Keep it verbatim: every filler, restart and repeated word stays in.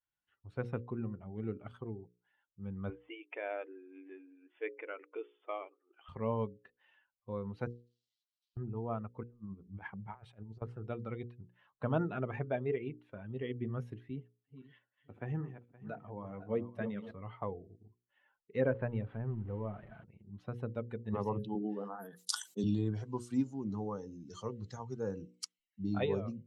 المسلسل كله من أوله لآخره، من مزيكا للفكرة، القصة، الإخراج، هو مسلسل اللي هو أنا كل م باح باعشق المسلسل ده لدرجة إن وكمان أنا باحب أمير عيد، فأمير عيد بيمثل فيه، ففاهم؟ لأ هو vibe تانية بصراحة و era تانية فاهم؟ اللي هو يعني المسلسل ده بجد أنا نفسي برضه أنا اللي باحبه في ريفو إن هو الإخراج بتاعه كده ال أيوه. بيوديك